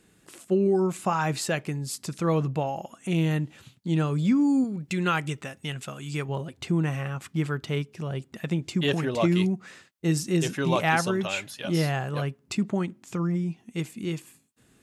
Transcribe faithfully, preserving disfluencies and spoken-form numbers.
four, five seconds to throw the ball. And, you know, you do not get that in the N F L. You get, well, like two and a half, give or take. Like, I think two point two is, is if you're the lucky average. Sometimes, yes. Yeah, yep. Like two point three if, if